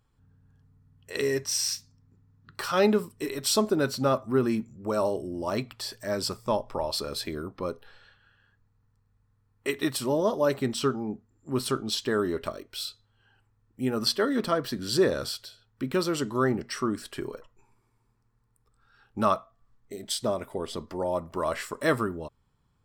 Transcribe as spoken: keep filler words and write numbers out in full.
it's kind of, it's something that's not really well liked as a thought process here, but it, it's a lot like in certain, with certain stereotypes. You know, the stereotypes exist because there's a grain of truth to it. Not, it's not, of course, a broad brush for everyone.